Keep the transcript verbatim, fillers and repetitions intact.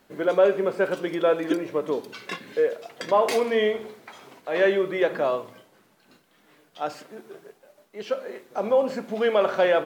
ולמדתי מסכת מגילה לעילוי נשמתו. מר אוני היה יהודי יקר. יש המון סיפורים על חייו.